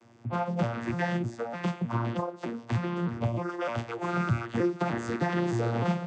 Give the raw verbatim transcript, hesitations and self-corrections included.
I want to dance, I want you to roll around the world, you fancy dancer.